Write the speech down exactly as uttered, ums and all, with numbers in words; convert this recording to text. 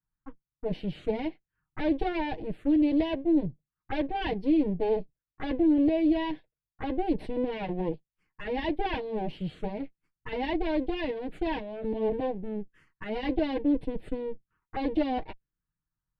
òṣìṣẹ́, ọjọ́ ìfúnnilẹ́bùn, ọdún àjíǹde, ọdún iléyá, ọdún ìtúnu ààwẹ̀, àyájọ́ àwọn òṣìṣẹ́, àyájọ́ ọjọ́ ìrántí àwọn ọmọ ológun, àyájọ́ ọdún tuntun, ọjọ́